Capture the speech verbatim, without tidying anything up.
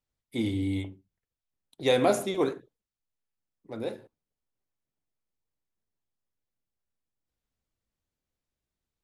Y, y además, digo, ¿mandé?